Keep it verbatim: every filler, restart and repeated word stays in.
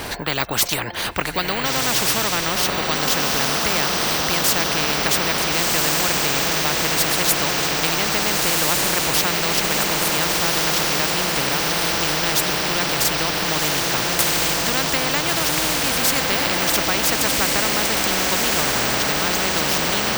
de la cuestión. Porque cuando uno dona sus órganos, o cuando se lo plantea, piensa que en caso de accidente o de muerte va a hacer ese gesto, evidentemente lo hace reposando sobre la confianza de una sociedad íntegra y de una estructura que ha sido modélica. Durante el año dos mil diecisiete, en nuestro país se trasplantaron más de cinco mil órganos de más de dos mil